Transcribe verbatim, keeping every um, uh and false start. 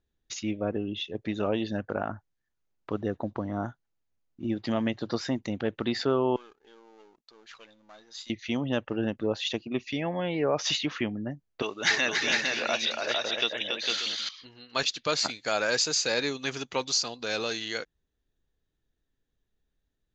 assisti vários episódios, né, pra poder acompanhar. E ultimamente eu tô sem tempo. Aí por isso eu, eu tô escolhendo mais assistir filmes, né? Por exemplo, eu assisti aquele filme e eu assisti o filme, né? Todo. Mas tipo assim, cara, essa série, o nível de produção dela e